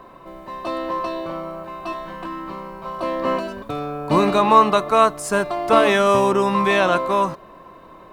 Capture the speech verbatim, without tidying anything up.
Kuinka monta katsetta joudun vielä kohtaan?